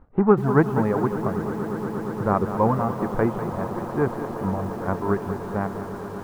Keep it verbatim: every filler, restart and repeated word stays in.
He was originally a witch hunter, about as low an occupation as exists among Aboriginal savages.